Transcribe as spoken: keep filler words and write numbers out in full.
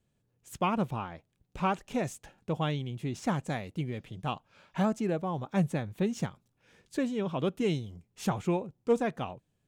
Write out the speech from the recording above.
Spotify、Podcast 都欢迎您去下载订阅频道，还要记得帮我们按赞分享。最近有好多电影、小说都在搞